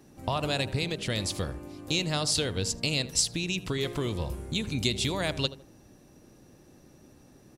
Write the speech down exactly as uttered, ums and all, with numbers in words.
automatic payment transfer, in-house service, and speedy pre-approval. You can get your application